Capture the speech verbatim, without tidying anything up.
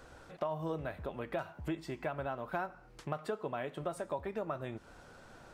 to hơn này, cộng với cả vị trí camera nó khác. Mặt trước của máy chúng ta sẽ có kích thước màn hình